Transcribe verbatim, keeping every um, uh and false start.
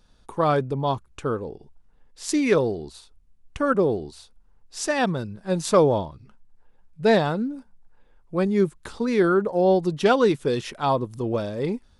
cried the Mock Turtle. "Seals, turtles, salmon, and so on. Then, when you've cleared all the jellyfish out of the way,